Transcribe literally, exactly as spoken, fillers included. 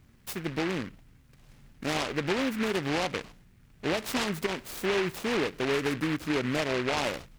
to the balloon. Now, the balloon's made of rubber. Electrons don't flow through it the way they do through a metal wire.